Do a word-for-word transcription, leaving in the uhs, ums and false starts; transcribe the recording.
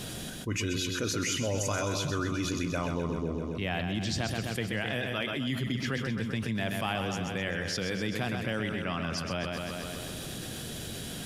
which is because they're small files, very easily downloadable. Yeah, and you just have to figure out, like, you could be tricked into thinking that file isn't there, so they kind of buried it on us, but